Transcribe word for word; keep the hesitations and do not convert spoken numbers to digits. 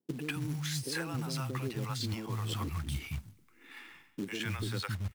domů zcela na základě vlastního rozhodnutí. Žena se zach...